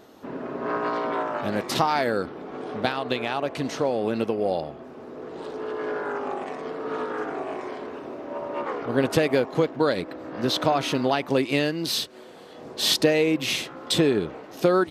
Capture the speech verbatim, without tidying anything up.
And a tire bounding out of control into the wall. We're going to take a quick break. This caution likely ends stage two. Third